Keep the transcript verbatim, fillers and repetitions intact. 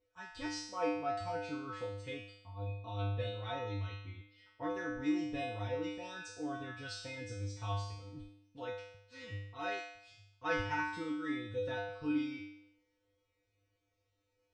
I guess my, my controversial take on, on Ben Reilly might be, are there really Ben Reilly fans, or are there just fans of his costume? Like, I I have to agree that that hoodie